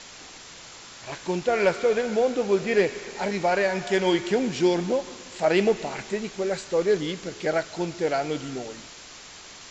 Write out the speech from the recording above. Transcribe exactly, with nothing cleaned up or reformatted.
Raccontare la storia del mondo vuol dire arrivare anche a noi, che un giorno faremo parte di quella storia lì, perché racconteranno di noi.